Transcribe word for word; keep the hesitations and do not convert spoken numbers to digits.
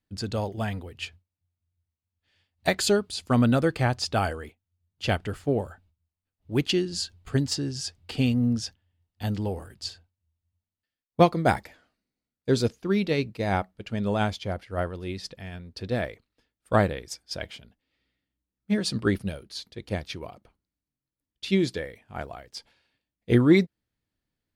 It's adult language. Excerpts from Another Cat's Diary, Chapter four, Witches, Princes, Kings, and Lords. Welcome back. There's a three-day gap between the last chapter I released and today, Friday's section. Here are some brief notes to catch you up. Tuesday highlights. A read